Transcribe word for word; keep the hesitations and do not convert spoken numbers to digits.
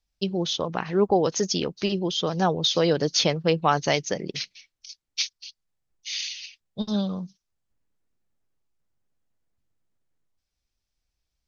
庇护所吧。如果我自己有庇护所，那我所有的钱会花在这里。嗯